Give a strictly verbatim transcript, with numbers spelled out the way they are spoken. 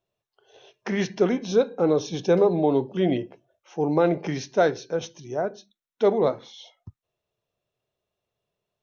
Cristal·litza en el sistema monoclínic, formant cristalls estriats tabulars.